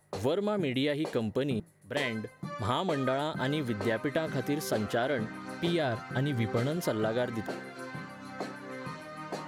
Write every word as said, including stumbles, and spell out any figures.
Verma media ही company, brand, म्हामंडळां आनी विद्यापिठां खातीर संचारण, पी आर आनी विपणन सल्लागार दिता.